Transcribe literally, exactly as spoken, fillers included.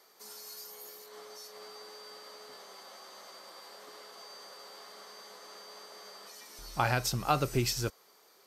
I had some other pieces of